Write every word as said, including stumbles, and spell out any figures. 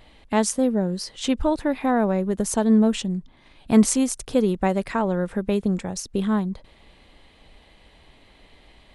As they rose, she pulled her hair away with a sudden motion, and seized Kitty by the collar of her bathing dress behind.